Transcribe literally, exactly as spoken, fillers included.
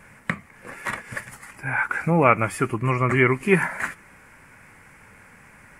Так, ну ладно, все, тут нужно две руки.